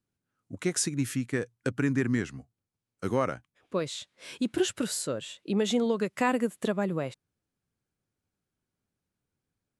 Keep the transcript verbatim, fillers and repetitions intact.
O que é que significa aprender mesmo? Agora? Pois. E para os professores, imagine logo a carga de trabalho extra.